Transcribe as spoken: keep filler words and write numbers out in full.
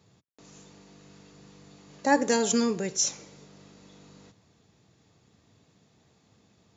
так должно быть